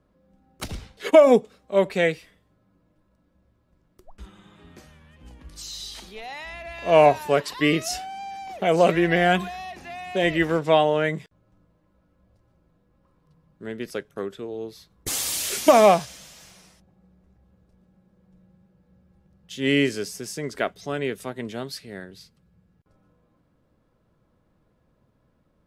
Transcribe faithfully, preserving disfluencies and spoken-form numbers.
Oh, okay. Oh, Flex Beats. I love you, man. Thank you for following. Maybe it's like Pro Tools. Ah! Jesus, this thing's got plenty of fucking jump scares.